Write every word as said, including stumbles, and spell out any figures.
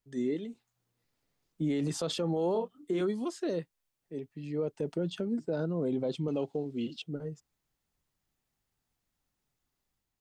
dele e ele só chamou eu e você. Ele pediu até pra eu te avisar, não? Ele vai te mandar o convite, mas...